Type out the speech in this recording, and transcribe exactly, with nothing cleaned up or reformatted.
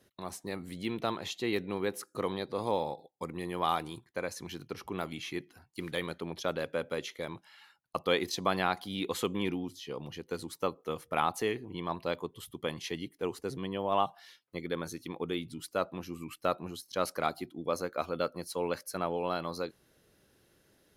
Vlastně vidím tam ještě jednu věc, kromě toho odměňování, které si můžete trošku navýšit, tím dejme tomu třeba DPPčkem, a to je i třeba nějaký osobní růst, že jo? Můžete zůstat v práci, vnímám to jako tu stupeň šedi, kterou jste zmiňovala, někde mezi tím odejít, zůstat, můžu zůstat, můžu si třeba zkrátit úvazek a hledat něco lehce na volné noze.